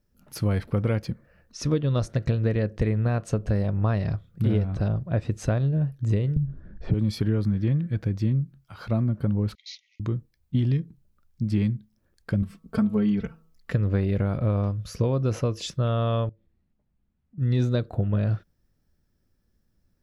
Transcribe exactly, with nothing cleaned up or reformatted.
Цвай в квадрате. Сегодня у нас на календаре тринадцатое мая, да. И это официально день... Сегодня серьезный день, это день охранно-конвойской службы или день конв... конвоира. Конвоира. Слово достаточно незнакомое.